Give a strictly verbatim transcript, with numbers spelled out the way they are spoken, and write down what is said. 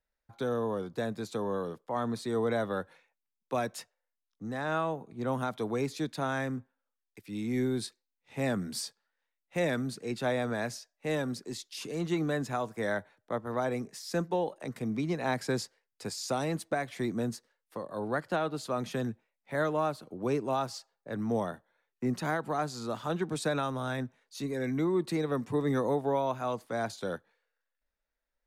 doctor or the dentist or the pharmacy or whatever. But now you don't have to waste your time if you use Hims. Hims, H I M S, Hims is changing men's healthcare by providing simple and convenient access to science-backed treatments for erectile dysfunction, hair loss, weight loss, and more. The entire process is one hundred percent online, so you get a new routine of improving your overall health faster.